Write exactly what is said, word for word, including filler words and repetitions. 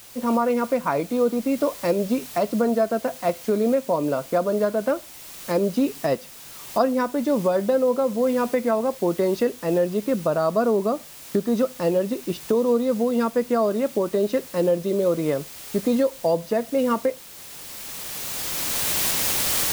हमारे यहाँ पे हाइट ही होती थी तो एम जी एच बन जाता था एक्चुअली में फॉर्मूला, क्या बन जाता था, एम जी एच। और यहाँ पे जो वर्क डन होगा वो यहाँ पे क्या होगा, पोटेंशियल एनर्जी के बराबर होगा, क्योंकि जो एनर्जी स्टोर हो रही है वो यहाँ पे क्या हो रही है, पोटेंशियल एनर्जी में हो रही है, क्योंकि जो ऑब्जेक्ट ने यहाँ पे